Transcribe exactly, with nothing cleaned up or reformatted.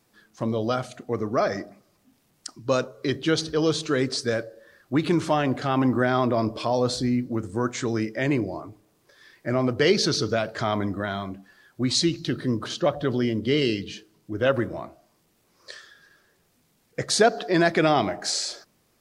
from the left or the right, but it just illustrates that we can find common ground on policy with virtually anyone. And on the basis of that common ground, we seek to constructively engage with everyone. Except in economics,